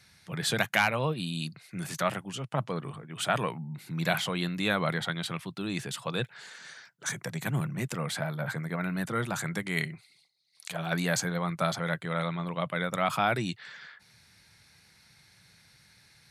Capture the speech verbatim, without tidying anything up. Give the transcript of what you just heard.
Por eso era caro y necesitabas recursos para poder usarlo. Miras hoy en día, varios años en el futuro, y dices, joder, la gente rica no va en metro. O sea, la gente que va en el metro es la gente que cada día se levanta a saber a qué hora de la madrugada para ir a trabajar y